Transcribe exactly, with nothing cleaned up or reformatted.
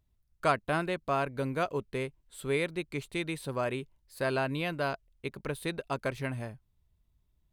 ਘਾਟਾਂ ਦੇ ਪਾਰ ਗੰਗਾ ਉੱਤੇ ਸਵੇਰ ਦੀ ਕਿਸ਼ਤੀ ਦੀ ਸਵਾਰੀ ਸੈਲਾਨੀਆਂ ਦਾ ਇੱਕ ਪ੍ਰਸਿੱਧ ਆਕਰਸ਼ਣ ਹੈ।